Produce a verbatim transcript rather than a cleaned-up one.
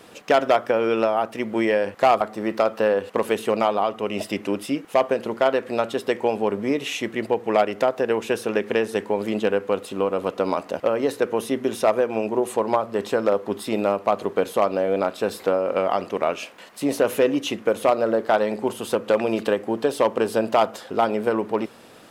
chiar dacă îl atribuie ca activitate profesională altor instituții, fapt pentru care prin aceste convorbiri și prin popularitate reușesc să le creeze convingere părților vătămate. Este posibil să avem un grup format de cel puțin patru persoane în acest anturaj. Țin să felicit persoanele care în cursul săptămânii trecute s-au prezentat la nivelul politic